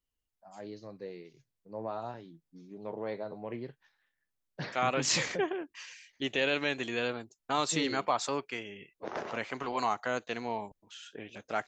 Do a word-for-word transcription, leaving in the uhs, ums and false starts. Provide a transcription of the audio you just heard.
ahí es donde uno va y, y uno ruega no morir. Claro, sí. Literalmente, literalmente. No, sí, me ha Sí, pasado que, por ejemplo, bueno, acá tenemos eh, la